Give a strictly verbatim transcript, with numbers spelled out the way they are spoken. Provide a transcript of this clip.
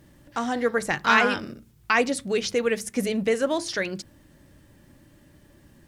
A hundred percent. I I just wish they would have, because invisible string